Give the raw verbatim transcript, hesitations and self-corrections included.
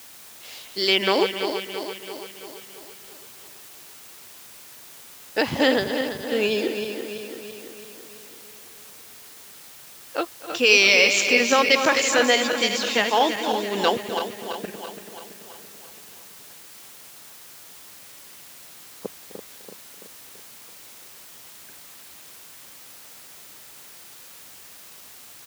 Les noms. Oui. Ok, est-ce qu'ils ont des personnalités différentes ou non?